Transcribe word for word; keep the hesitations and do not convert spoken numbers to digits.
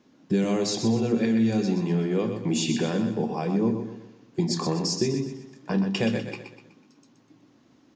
There are smaller areas in New York, Michigan, Ohio, Wisconsin, and Quebec.